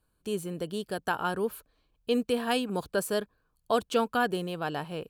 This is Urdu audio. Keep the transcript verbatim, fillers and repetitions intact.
تی زندگی کا تعارف انتہائی مختصر اور چونکا دینے والا ہے ۔